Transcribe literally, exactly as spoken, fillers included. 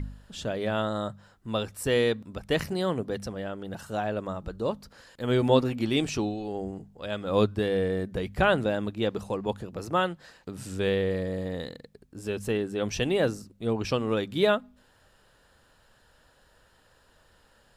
שהיה מרצה בטכניון, הוא בעצם היה מן אחראי על המעבדות. הם היו מאוד רגילים שהוא היה מאוד דייקן, והיה מגיע בכל בוקר בזמן, וזה יוצא, זה יום שני, אז יום ראשון הוא לא הגיע.